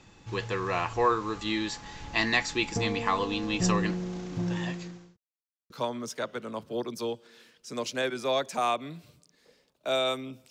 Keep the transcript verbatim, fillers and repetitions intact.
with their uh, horror reviews. And next week is going to be Halloween week, so we're going to... What the heck? Kommen, es gab ja dann noch Brot und so, dass wir noch schnell besorgt haben. Ähm,